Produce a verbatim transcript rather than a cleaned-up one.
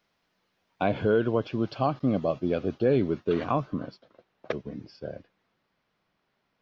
"I heard what you were talking about the other day with the alchemist," the Wind said.